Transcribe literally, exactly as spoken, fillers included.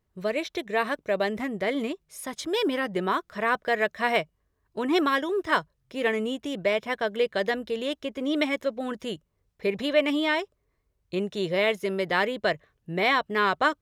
वरिष्ठ ग्राहक प्रबंधन दल ने सच में मेरा दिमाग खराब कर रखा है। उन्हें मालूम था कि रणनीति बैठक अगले कदम के लिए कितनी महत्वपूर्ण थी, फिर भी वे नहीं आए। इनकी गैर जिम्मेदारी पर मैं अपना आपा